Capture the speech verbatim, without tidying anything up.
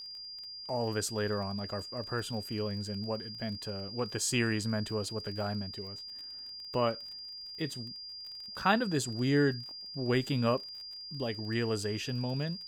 all of this later on, like our our personal feelings and what it meant to, what the series meant to us, what the guy meant to us. But it's kind of this weird waking up, like, realization moment